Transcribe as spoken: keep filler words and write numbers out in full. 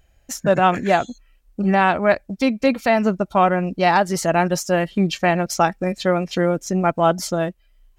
But um, yeah, no, we're big, big fans of the pod. And yeah, as you said, I'm just a huge fan of cycling through and through. It's in my blood. So